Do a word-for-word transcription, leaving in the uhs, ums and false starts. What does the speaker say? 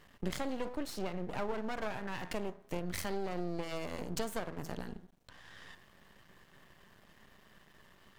بيخلي له كل شيء. يعني اول مره انا اكلت مخلل جزر مثلا